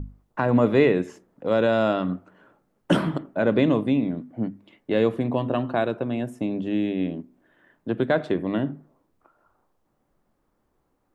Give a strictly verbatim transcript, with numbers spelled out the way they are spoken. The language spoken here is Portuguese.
Aí uma vez, eu era, era bem novinho, e aí eu fui encontrar um cara também assim, de, de aplicativo, né?